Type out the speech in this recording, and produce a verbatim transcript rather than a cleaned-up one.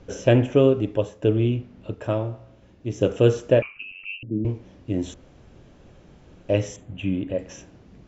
The Central Depository account is the first step in S G X.